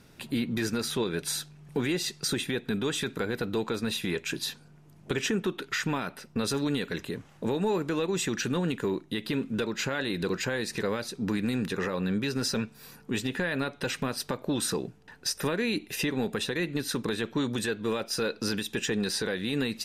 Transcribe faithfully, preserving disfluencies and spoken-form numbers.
і бізнесовец. Увесь сусветны досвед пра гэта доказна сведчыць. Прычын тут шмат, назову некалькі. Ва ўмовах Беларусі ў чыноўнікаў, якім даручалі і даручаюць кіраваць буйным дзяржаўным бізнесам, узнікае надта шмат спакусаў. Ствары фірму-пасярэдніцу, праз якую будзе адбывацца забеспячэнне сыравінай